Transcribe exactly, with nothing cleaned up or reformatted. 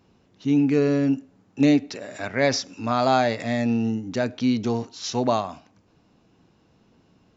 Ras Malai and Yaki Soba